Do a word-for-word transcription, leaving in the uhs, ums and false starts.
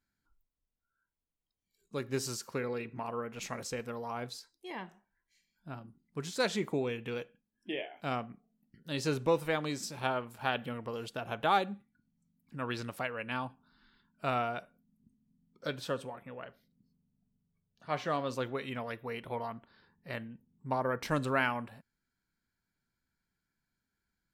like this is clearly Madara just trying to save their lives. Yeah. Um, which is actually a cool way to do it. Yeah. Um, and he says both families have had younger brothers that have died. No reason to fight right now. Uh, and starts walking away. Hashirama's like, wait, you know, like, wait, hold on. And Madara turns around